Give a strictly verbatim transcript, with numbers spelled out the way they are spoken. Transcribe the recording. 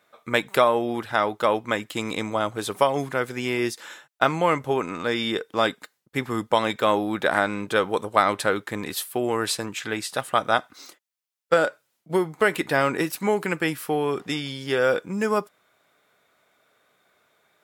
make gold, how gold making in WoW has evolved over the years, and more importantly, like people who buy gold and uh, what the WoW token is for, essentially, stuff like that. But we'll break it down. It's more going to be for the uh, newer